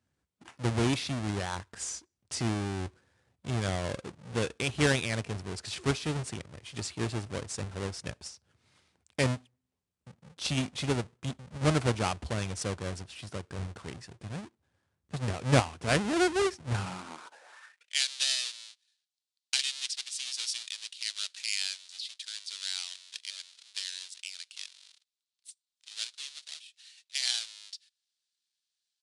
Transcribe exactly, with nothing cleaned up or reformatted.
the way she reacts to, you know, the hearing Anakin's voice, because first she doesn't see him, right? She just hears his voice saying hello, Snips. And she she does a wonderful job playing Ahsoka as if she's like going crazy. Did I? No, no. Did I hear that voice? Nah. And then I didn't expect to see you so soon, and the camera pans as she turns around, and there's Anakin theoretically in the flesh. And